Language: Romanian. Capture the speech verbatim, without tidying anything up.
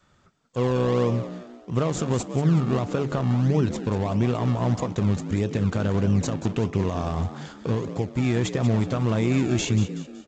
Uh, vreau să vă spun, la fel ca mulți probabil, am, am foarte mulți prieteni care au renunțat cu totul la uh, copiii ăștia, mă uitam la ei, își